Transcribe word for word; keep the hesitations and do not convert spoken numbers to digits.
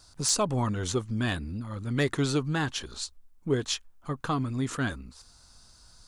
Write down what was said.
The suborners of men are the makers of matches, which are commonly friends.